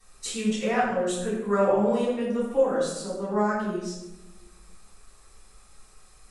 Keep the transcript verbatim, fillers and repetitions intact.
huge antlers could grow only amid the forests of the Rockies.